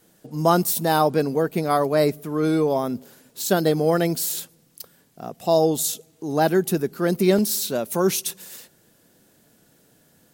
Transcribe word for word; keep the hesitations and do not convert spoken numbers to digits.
months now been working our way through on Sunday mornings uh, Paul's letter to the Corinthians. Uh, first,